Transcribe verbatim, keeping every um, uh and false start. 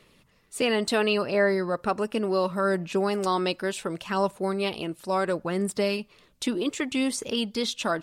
San Antonio area Republican Will Hurd joined lawmakers from California and Florida Wednesday to introduce a discharge